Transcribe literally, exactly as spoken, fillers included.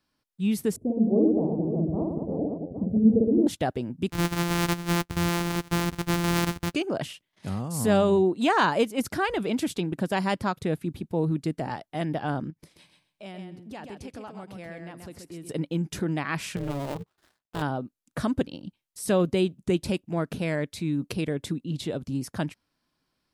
use the same voice actor to do the English dubbing because English. Oh. So yeah, it's it's kind of interesting because I had talked to a few people who did that, and um, and, and yeah, yeah, they, they take, take a lot more care. care. Netflix, Netflix is an international um, company, so they they take more care to cater to each of these countries.